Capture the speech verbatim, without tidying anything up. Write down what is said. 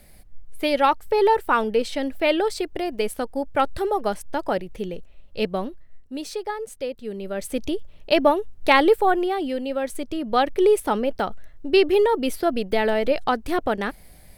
ସେ ରକଫେଲର ଫାଉଣ୍ଡେସନ ଫେଲୋଶିପରେ ଦେଶକୁ ପ୍ରଥମ ଗସ୍ତ କରିଥିଲେ ଏବଂ ମିଶିଗାନ ଷ୍ଟେଟ୍ ୟୁନିଭର୍ସିଟି ଏବଂ କାଲିଫର୍ଣ୍ଣିଆ ୟୁନିଭର୍ସିଟି ବର୍କଲି ସମେତ ବିଭିନ୍ନ ବିଶ୍ୱବିଦ୍ୟାଳୟରେ ଅଧ୍ୟାପନା